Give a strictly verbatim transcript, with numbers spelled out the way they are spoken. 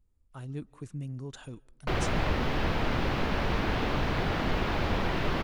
I look with mingled hope and terror.